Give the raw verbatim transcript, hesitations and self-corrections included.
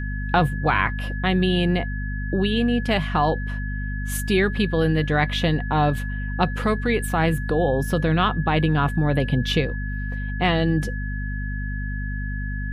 of whack. I mean, we need to help steer people in the direction of appropriate size goals so they're not biting off more they can chew. And